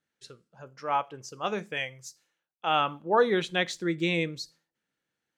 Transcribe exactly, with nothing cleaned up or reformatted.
have, have dropped and some other things. Um, Warriors next three games,